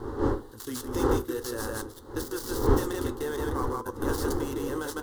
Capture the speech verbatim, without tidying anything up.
And so you think that uh, this is this mimic image problem, the S S B D,